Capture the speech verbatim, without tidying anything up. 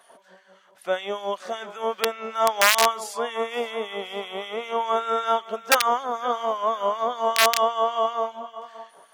فيؤخذ بالنواصي والأقدام